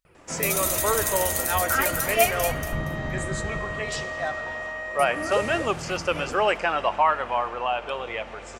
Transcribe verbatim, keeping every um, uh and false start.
Seeing on the verticals, and now I see on the mini mill, is this lubrication cabinet. Right, so the Minloop system is really kind of the heart of our reliability efforts.